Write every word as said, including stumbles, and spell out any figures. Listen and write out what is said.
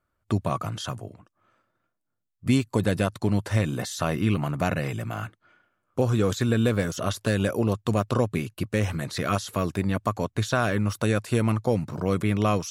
tupakan savuun. Viikkoja jatkunut helle sai ilman väreilemään. Pohjoisille leveysasteille ulottuva tropiikki pehmensi asfaltin ja pakotti sääennustajat hieman kompuroiviin lausuihin.